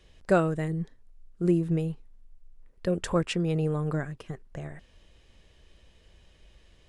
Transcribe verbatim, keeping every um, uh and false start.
Go, then. Leave me. Don't torture me any longer. I can't bear it.